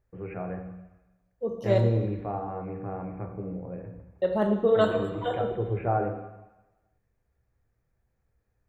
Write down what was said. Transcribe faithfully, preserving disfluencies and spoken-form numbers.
sociale. Ok. E a me mi fa, mi fa, mi fa commuovere. E parli con una anche il persona. riscatto sociale.